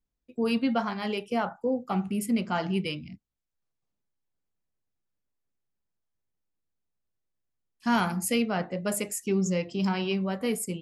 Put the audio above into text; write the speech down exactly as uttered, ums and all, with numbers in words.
कोई भी बहाना लेके आपको कंपनी से निकाल ही देंगे। हाँ सही बात है, बस एक्सक्यूज है कि हाँ ये हुआ था इसीलिए।